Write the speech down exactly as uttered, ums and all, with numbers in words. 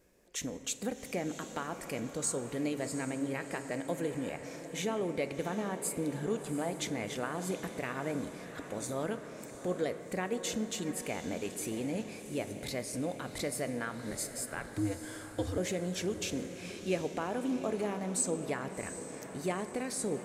Začnu čtvrtkem a pátkem, to jsou dny ve znamení raka, ten ovlivňuje žaludek, dvanáctník, hruď, mléčné žlázy a trávení. A pozor, podle tradiční čínské medicíny je v březnu, a březen nám dnes startuje, ohrožený žlučník. Jeho párovým orgánem jsou játra. Játra jsou